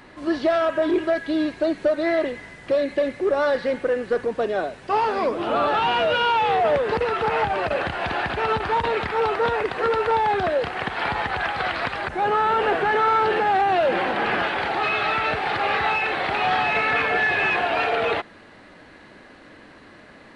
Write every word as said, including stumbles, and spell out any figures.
Desejava ir daqui sem saber quem tem coragem para nos acompanhar. Todos! Caladares! Caladares! Caladares! Caladares! Carona! Carona!